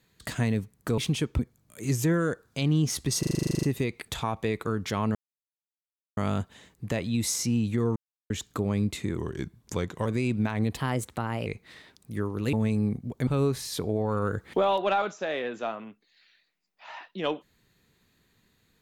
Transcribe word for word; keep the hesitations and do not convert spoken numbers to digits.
kind of go relationship. Is there any specific topic or genre that you see your readers going to, or like, are they magnetized by your relating posts or? Well, what I would say is, um, you know,